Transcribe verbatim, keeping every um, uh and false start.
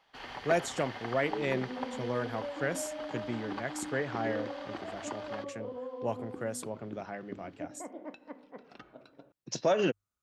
Let's jump right in to learn how Chris could be your next great hire in Professional Connection. Welcome, Chris. Welcome to the Hire Me podcast. It's a pleasure.